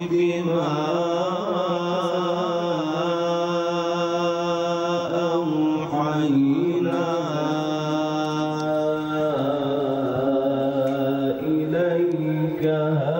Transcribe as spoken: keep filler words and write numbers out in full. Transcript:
بما أوحينا إليك